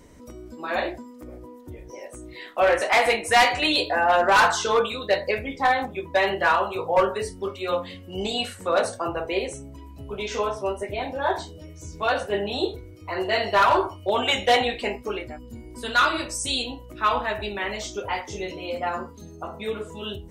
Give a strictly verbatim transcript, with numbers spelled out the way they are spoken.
Am I right? Yes. Yes. Alright, so as exactly uh, Raj showed you that every time you bend down, you always put your knee first on the base. Could you show us once again, Raj? Yes. First the knee and then down, only then you can pull it up. So now you've seen how have we managed to actually lay down a beautiful